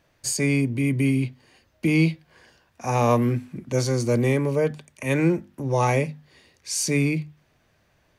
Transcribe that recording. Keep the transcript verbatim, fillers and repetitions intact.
C B B P. Um, this is the name of it. N Y C